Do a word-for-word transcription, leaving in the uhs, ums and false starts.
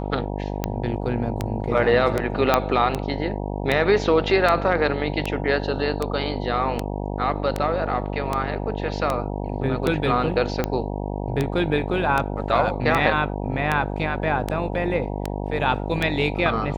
बिल्कुल मैं घूम के बढ़िया, बिल्कुल आप प्लान कीजिए। मैं भी सोच ही रहा था गर्मी की छुट्टियां चले तो कहीं जाऊं। आप बताओ यार, आपके वहाँ है कुछ ऐसा तो मैं कुछ प्लान कर सकूं? बिल्कुल बिल्कुल, आप बताओ क्या मैं है? आप मैं आपके यहाँ पे आता हूँ पहले, फिर आपको मैं लेके हाँ। अपने